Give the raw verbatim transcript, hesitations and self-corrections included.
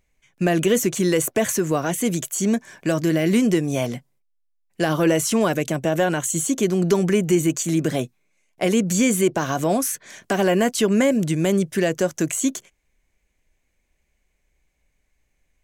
malgré ce qu'il laisse percevoir à ses victimes lors de la lune de miel. La relation avec un pervers narcissique est donc d'emblée déséquilibrée. Elle est biaisée par avance par la nature même du manipulateur toxique